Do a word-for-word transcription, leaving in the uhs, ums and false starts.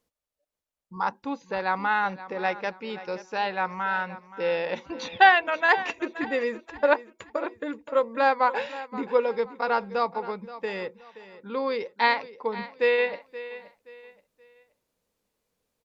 Ma tu sei l'amante, l'hai capito? Sei l'amante. Cioè, non è che ti devi stare a porre il problema di quello che farà dopo con te. Lui è con te